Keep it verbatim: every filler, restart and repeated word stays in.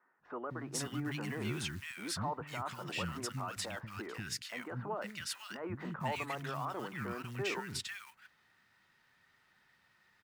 Celebrity interviews or news. You call the shots on What's New Podcast too. And guess what? Now you can call them on your auto insurance too.